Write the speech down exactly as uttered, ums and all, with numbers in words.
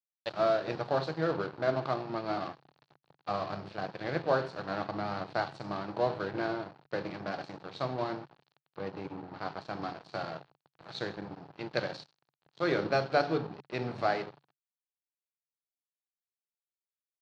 uh, in the course of your work, meron kang mga uh, unflattering reports or meron kang mga facts na mga uncover na pwedeng embarrassing for someone, pwedeng makakasama sa a certain interest. So yun, that that would invite